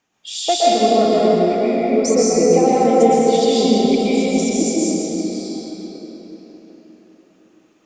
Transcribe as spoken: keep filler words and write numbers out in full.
Chaque hydrocarbure possède des caractéristiques chimiques et physiques spécifiques.